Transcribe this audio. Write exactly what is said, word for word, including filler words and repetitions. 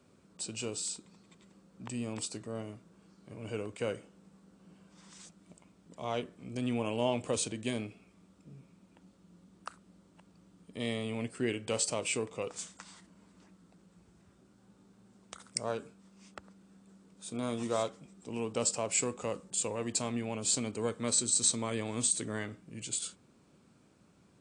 to just D M Instagram and hit OK. Alright, then you want to long press it again, and you want to create a desktop shortcut. Alright, so now you got the little desktop shortcut, so every time you want to send a direct message to somebody on Instagram, you just